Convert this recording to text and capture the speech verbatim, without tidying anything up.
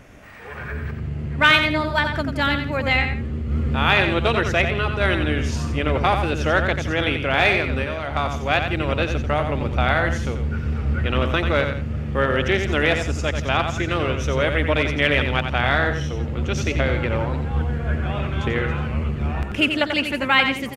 Ryan and all, welcome downpour there. Aye, and we've done our cycling up there, and there's, you know, half of the circuit's really dry and the other half's wet. You know, it is a problem with tires, so, you know, I think we're, we're reducing the race to six laps, you know, so everybody's nearly on wet tires, so we'll just see how we get on. Cheers. Keith, luckily for the riders,